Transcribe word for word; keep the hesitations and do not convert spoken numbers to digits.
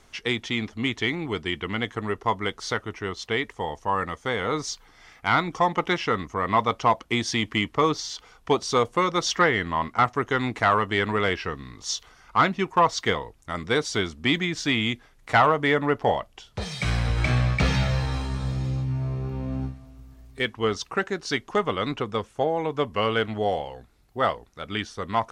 eighteenth meeting with the Dominican Republic Secretary of State for Foreign Affairs, and competition for another top A C P posts puts a further strain on African-Caribbean relations. I'm Hugh Crosskill, and this is B B C Caribbean Report. It was cricket's equivalent of the fall of the Berlin Wall. Well, at least the knockout